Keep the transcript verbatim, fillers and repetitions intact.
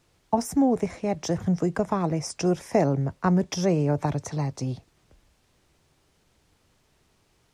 Os modd i chi edrych yn fwy gofalus drwy'r ffilm am y dre oedd ar y teledu.